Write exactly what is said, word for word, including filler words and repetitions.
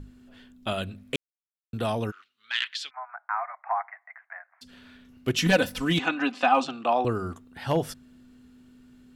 an eight thousand dollars maximum out-of-pocket expense, but you had a three hundred thousand dollars health.